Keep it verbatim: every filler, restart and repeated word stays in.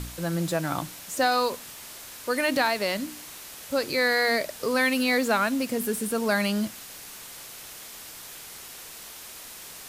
for them in general. So we're going to dive in. Put your learning ears on because this is a learning